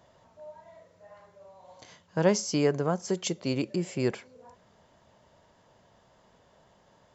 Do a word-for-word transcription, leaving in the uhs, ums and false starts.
россия двадцать четыре эфир